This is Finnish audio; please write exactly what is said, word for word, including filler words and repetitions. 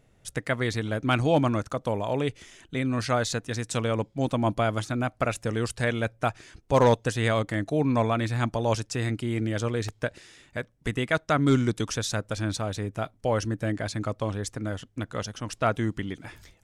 Sitten kävi silleen, että mä en huomannut, että katolla oli linnunsaisset, ja sitten se oli ollut muutaman päivän, sitten näppärästi oli just heille, että porotti siihen oikein kunnolla, niin sehän paloi sitten siihen kiinni, ja se oli sitten, että piti käyttää myllytyksessä, että sen sai siitä pois mitenkään sen katon siis näköiseksi. Onko tämä tyypillinen?